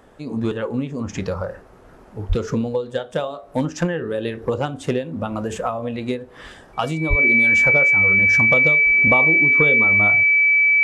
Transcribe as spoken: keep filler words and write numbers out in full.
দুই হাজার উনিশ অনুষ্ঠিত হয়। উক্ত সুমঙ্গল যাত্রা অনুষ্ঠানের র্যালির প্রধান ছিলেন বাংলাদেশ আওয়ামী লীগের আজিজনগর ইউনিয়ন শাখার সাংগঠনিক সম্পাদক বাবু উথোয়ে মারমা।